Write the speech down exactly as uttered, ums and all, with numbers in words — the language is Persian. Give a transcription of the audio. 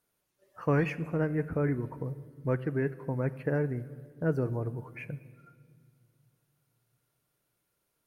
خواهش میکنم یه کاری بکن. ما که بهت کمک کردیم. نذار ما رو بکشن.